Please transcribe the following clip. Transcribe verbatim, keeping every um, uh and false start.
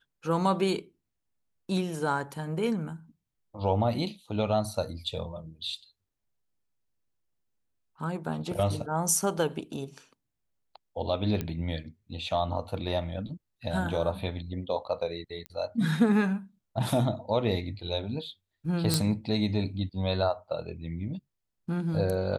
Roma bir il zaten değil mi? Roma il, Floransa ilçe olabilir işte. Hayır, bence Floransa Fransa da bir il. olabilir, bilmiyorum. Ya şu an hatırlayamıyordum. Yani Ha. coğrafya bilgim de o kadar iyi değil zaten. Oraya gidilebilir. Hı hı. Kesinlikle gidil, gidilmeli hatta, dediğim gibi. Hı hı.